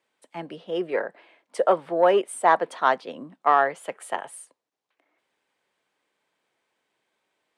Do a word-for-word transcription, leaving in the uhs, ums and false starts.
and behavior to avoid sabotaging our success.